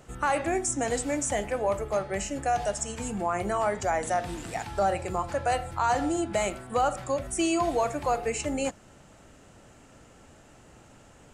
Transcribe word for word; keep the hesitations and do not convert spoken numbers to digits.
Hydrants management centre water corporation का तफसीली मुआयना और जायजा भी लिया। दौरे के मौके पर आलमी बैंक वफ़द को सीईओ वाटर कॉर्पोरेशन ने